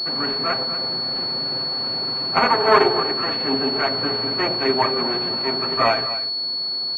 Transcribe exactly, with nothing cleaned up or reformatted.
With respect, I have a warning for the Christians in Texas who think they want religion emphasized.